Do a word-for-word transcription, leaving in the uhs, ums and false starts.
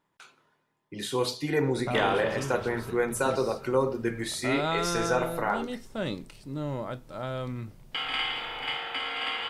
Il suo stile musicale è stato influenzato da Claude Debussy uh, e César Franck. Let me think. No, I, um...